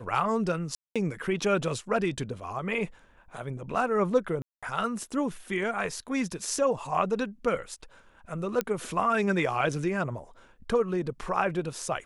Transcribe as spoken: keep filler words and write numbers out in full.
around and seeing the creature just ready to devour me, having the bladder of liquor in my hands, through fear I squeezed it so hard that it burst, and the liquor flying in the eyes of the animal, totally deprived it of sight.